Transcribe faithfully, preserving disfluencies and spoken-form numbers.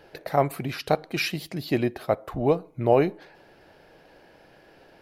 kam für die stadtgeschichtliche Literatur neu